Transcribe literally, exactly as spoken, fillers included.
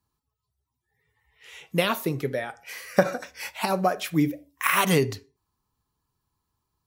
Now think about how much we've added